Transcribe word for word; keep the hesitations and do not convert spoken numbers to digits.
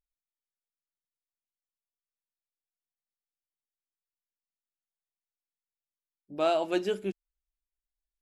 Bah, on va dire que